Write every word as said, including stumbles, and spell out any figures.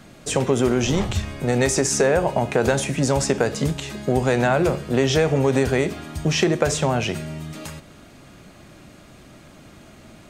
Posologique n'est nécessaire en cas d'insuffisance hépatique ou rénale légère ou modérée ou chez les patients âgés.